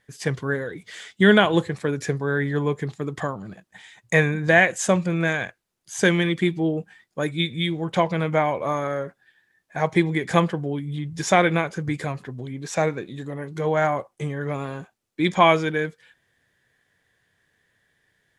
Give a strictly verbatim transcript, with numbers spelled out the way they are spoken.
It's temporary. You're not looking for the temporary. You're looking for the permanent. And that's something that so many people, like you, you were talking about uh, how people get comfortable. You decided not to be comfortable. You decided that you're going to go out and you're going to be positive.